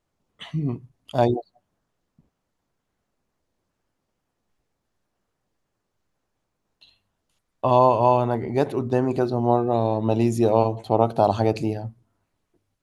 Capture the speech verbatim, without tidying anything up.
مم. ايوه. اه اه انا جت قدامي كذا مرة ماليزيا، اه اتفرجت على حاجات ليها.